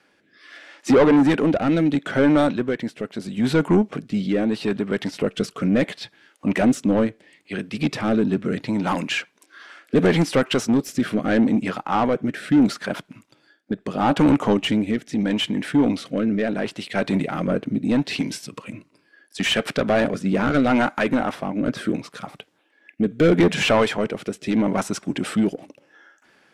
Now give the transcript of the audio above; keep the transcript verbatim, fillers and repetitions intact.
Sie organisiert unter anderem die Kölner Liberating Structures User Group, die jährliche Liberating Structures Connect und ganz neu ihre digitale Liberating Lounge. Liberating Structures nutzt sie vor allem in ihrer Arbeit mit Führungskräften. Mit Beratung und Coaching hilft sie Menschen in Führungsrollen, mehr Leichtigkeit in die Arbeit mit ihren Teams zu bringen. Sie schöpft dabei aus jahrelanger eigener Erfahrung als Führungskraft. Mit Birgit schaue ich heute auf das Thema, was ist gute Führung?